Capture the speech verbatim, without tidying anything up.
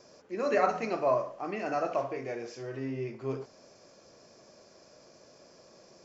You know the other thing about, I mean another topic that is really good